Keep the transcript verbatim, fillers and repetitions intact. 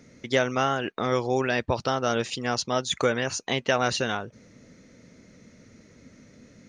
également un rôle important dans le financement du commerce international.